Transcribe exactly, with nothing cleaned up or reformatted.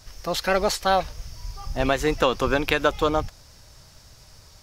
Então os caras gostavam. É, mas então, eu tô vendo que é da tua natureza.